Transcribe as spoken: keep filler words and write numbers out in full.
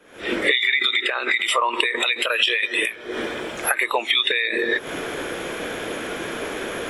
È il grido di tanti di fronte alle tragedie, anche compiute